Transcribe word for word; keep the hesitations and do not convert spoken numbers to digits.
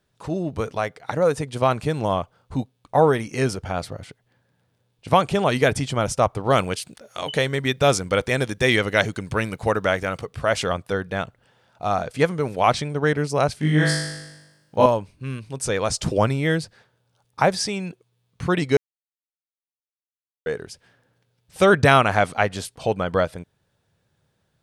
cool, but like I'd rather take Javon Kinlaw, who already is a pass rusher. Javon Kinlaw, you got to teach him how to stop the run, which, okay, maybe it doesn't. But at the end of the day, you have a guy who can bring the quarterback down and put pressure on third down. Uh, if you haven't been watching the Raiders the last few years, well, hmm, let's say last twenty years, I've seen pretty good Raiders. Third down, I have I just hold my breath. And